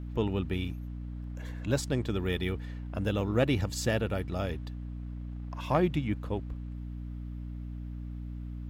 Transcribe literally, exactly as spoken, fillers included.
people will be listening to the radio and they'll already have said it out loud. How do you cope?